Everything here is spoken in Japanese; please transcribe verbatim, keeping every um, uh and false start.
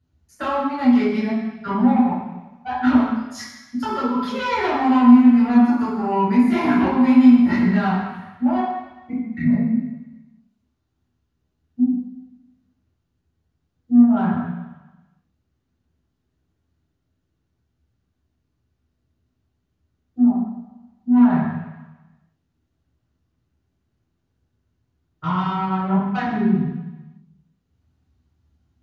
下を見なきゃいけないけども、あの、ちちょっとこう綺麗なものを見るには、ちょっとこう目線を上にみたいな、もううん。はい。うん、はい。ああ、やっぱり。